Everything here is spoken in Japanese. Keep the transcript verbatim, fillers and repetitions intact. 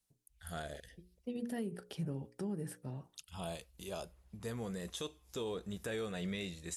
はい。行ってみたいけど、どうですか？はい。いや、でもね、ちょっと似たようなイメージで